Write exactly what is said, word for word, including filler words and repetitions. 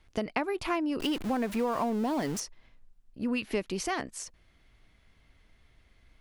then every time you eat one of your own melons, you eat fifty cents.